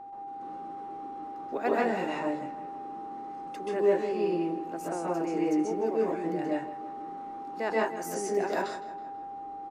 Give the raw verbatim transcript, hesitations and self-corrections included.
وعلى هالحال تقول الحين لصارت ليلتي مو بيروح عنده، لا أستسند أخ